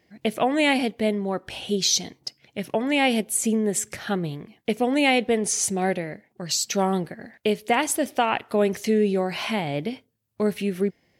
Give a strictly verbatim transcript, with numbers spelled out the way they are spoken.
If only I had been more patient. If only I had seen this coming. If only I had been smarter or stronger. If that's the thought going through your head, or if you've re-